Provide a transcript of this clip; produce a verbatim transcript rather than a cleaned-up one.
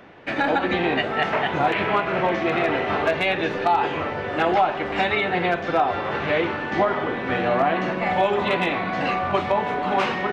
Open your hand. I just want you to hold your hand. That hand is hot. Now watch, a penny and a half a dollar, okay? Work with me, all right? Okay. Close your hand. Put both coins.